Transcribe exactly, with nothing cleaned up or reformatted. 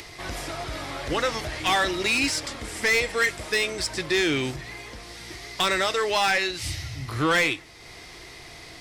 One of our least favorite things to do on an otherwise great